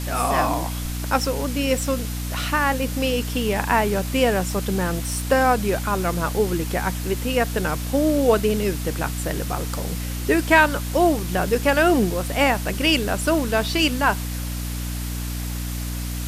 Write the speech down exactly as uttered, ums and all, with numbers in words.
Ja, sen. Alltså, och det är så härligt med IKEA är ju att deras sortiment stödjer alla de här olika aktiviteterna på din uteplats eller balkong. Du kan odla, du kan umgås, äta, grilla, sola, chilla.